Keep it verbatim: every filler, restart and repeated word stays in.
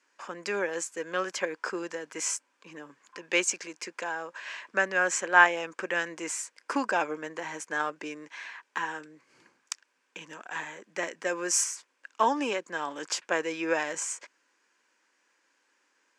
Honduras, the military coup that this, you know, that basically took out Manuel Zelaya and put on this coup government that has now been, um, you know, uh, that that was only acknowledged by the U S